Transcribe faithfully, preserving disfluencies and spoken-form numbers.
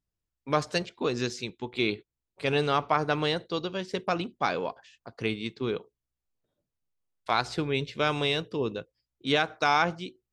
Bastante coisa, assim, porque, querendo ou não, a parte da manhã toda vai ser para limpar, eu acho. Acredito eu. Facilmente vai a manhã toda. E à tarde.